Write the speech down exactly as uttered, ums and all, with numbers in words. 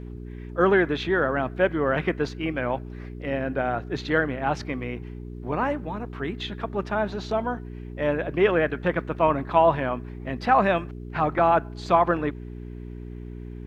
Earlier this year, around February, I get this email, and uh, it's Jeremy asking me, would I want to preach a couple of times this summer? And immediately I had to pick up the phone and call him and tell him how God sovereignly